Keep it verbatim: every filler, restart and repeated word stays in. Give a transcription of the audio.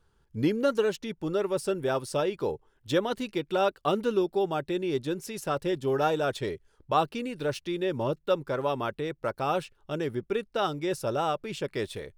નિમ્નદૃષ્ટિ પુનર્વસન વ્યાવસાયિકો, જેમાંથી કેટલાક અંધ લોકો માટેની એજન્સી સાથે જોડાયેલા છે, બાકીની દૃષ્ટિને મહત્તમ કરવા માટે પ્રકાશ અને વિપરીતતા અંગે સલાહ આપી શકે છે.